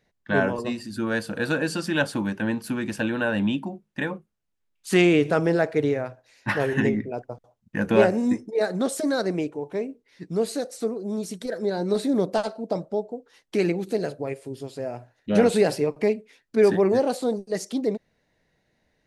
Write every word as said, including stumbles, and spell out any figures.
Ni Claro, sí, modo. sí sube eso. Eso, eso sí la sube. También sube que salió una de Miku, creo. Sí, también la quería, la Linda y Plata. Ya Mira, todas. n- Sí. mira, no sé nada de Miku, ¿ok? No sé absolu- ni siquiera, mira, no soy un otaku tampoco que le gusten las waifus, o sea, yo no Claro. soy así, ¿ok? Pero Sí. por alguna razón la skin de Miku